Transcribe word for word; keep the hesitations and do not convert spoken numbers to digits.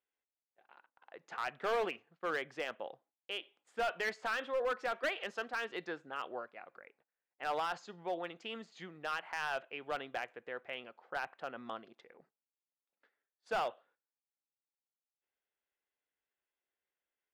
uh, Todd Gurley, for example. It so there's times where it works out great, and sometimes it does not work out great. And a lot of Super Bowl winning teams do not have a running back that they're paying a crap ton of money to. So,